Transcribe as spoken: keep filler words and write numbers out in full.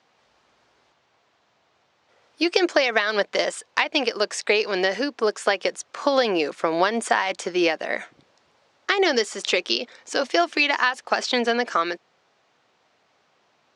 You can play around with this. I think it looks great when the hoop looks like it's pulling you from one side to the other. I know this is tricky, so feel free to ask questions in the comments.